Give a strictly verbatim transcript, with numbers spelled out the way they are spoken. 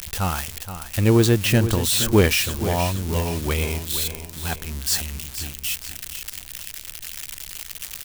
tide, and there was a gentle swish of long, low waves lapping the sandy beach.